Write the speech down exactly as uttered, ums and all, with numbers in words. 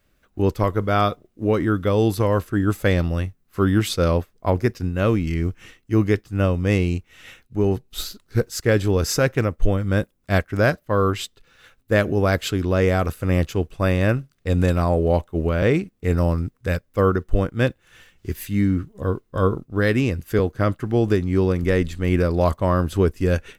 We'll talk about what your goals are for your family, for yourself. I'll get to know you. You'll get to know me. We'll s- schedule a second appointment after that first that will actually lay out a financial plan, and then I'll walk away. And on that third appointment, if you are, are ready and feel comfortable, then you'll engage me to lock arms with you